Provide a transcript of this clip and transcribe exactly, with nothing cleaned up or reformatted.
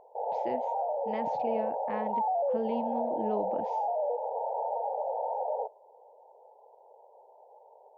Pepsis, Nestlé, and Halimo Lobos.